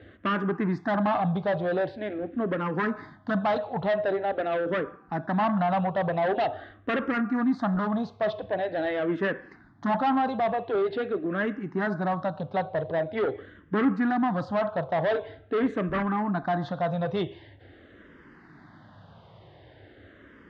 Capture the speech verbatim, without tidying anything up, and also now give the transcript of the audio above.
પાંચ બત્તી વિસ્તારમાં અંબિકા જ્વેલર્સની લૂંટનો બનાવ હોય કે બાઇક ઉઠાંતરીના બનાવો હોય, આ તમામ નાના મોટા બનાવોમાં પરપ્રાંતિયોની સંડોવણી સ્પષ્ટપણે જણાઈ આવી છે. ચોંકાવનારી બાબત તો એ છે કે ગુનાહિત ઇતિહાસ ધરાવતા કેટલાક પરપ્રાંતિયો ભરૂચ જિલ્લામાં વસવાટ કરતા હોય તેવી સંભાવનાઓ નકારી શકાતી નથી.